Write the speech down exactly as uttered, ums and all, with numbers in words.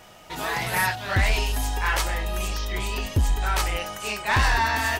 I pray, I run these streets, I'm asking God